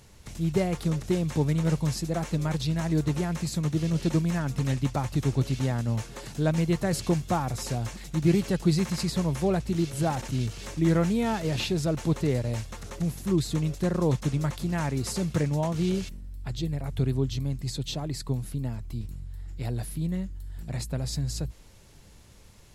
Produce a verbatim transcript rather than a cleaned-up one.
Idee che un tempo venivano considerate marginali o devianti sono divenute dominanti nel dibattito quotidiano. La medietà è scomparsa, i diritti acquisiti si sono volatilizzati, l'ironia è ascesa al potere. Un flusso ininterrotto di macchinari sempre nuovi ha generato rivolgimenti sociali sconfinati e alla fine resta la sensazione